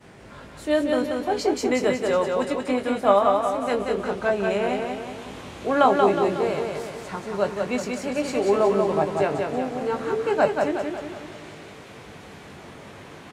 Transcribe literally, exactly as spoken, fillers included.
수연도 훨씬 진해졌죠. 모집해줘서 생장점 가까이에 올라오고 있는데 자구가 두 개씩, 세 개씩 올라오는 거 같지 않고 그냥 한 개 같은?